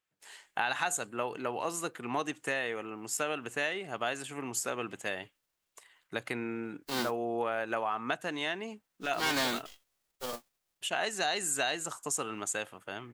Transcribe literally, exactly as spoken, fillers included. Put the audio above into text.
على حسب، لو لو قصدك الماضي بتاعي ولا المستقبل بتاعي، هبقى عايز اشوف المستقبل بتاعي. لكن مم. لو لو عامة يعني لا، اشمعنى ممكن يعني؟ أ- اه. مش عايز عايز عايز اختصر المسافة، فاهم؟